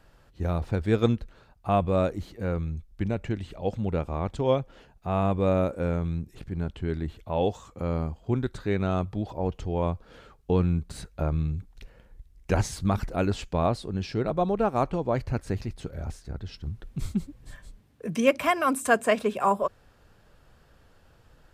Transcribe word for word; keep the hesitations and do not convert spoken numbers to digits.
Ja, verwirrend, aber ich ähm, bin natürlich auch Moderator, aber ähm, ich bin natürlich auch äh, Hundetrainer, Buchautor und ähm, das macht alles Spaß und ist schön. Aber Moderator war ich tatsächlich zuerst, ja, das stimmt. Wir kennen uns tatsächlich auch